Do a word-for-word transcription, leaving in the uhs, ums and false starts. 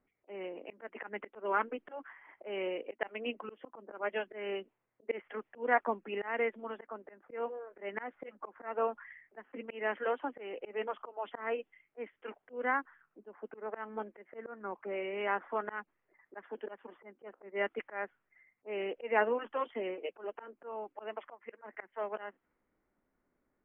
eh, en prácticamente todo ámbito, eh, e tamén incluso con traballos de, de estructura, con pilares, muros de contención, drenaxe, encofrado das primeiras losas, e, e vemos como xa hai estructura do futuro Gran Montecelo no que é a zona das futuras urgencias pediátricas eh, e de adultos, e, e polo tanto podemos confirmar que as obras